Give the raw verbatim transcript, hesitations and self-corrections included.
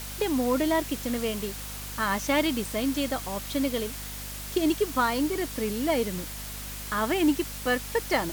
എന്റെ modular kitchen വേണ്ടി ആശാരി ഡിസൈൻ ചെയ്ത ഓപ്ഷനുകളിൽ എനിക്ക് ഭയങ്കര ത്രില്ലായിരുന്നു. അവ എനിക്ക് പെർഫെക്റ്റ് ആണ്.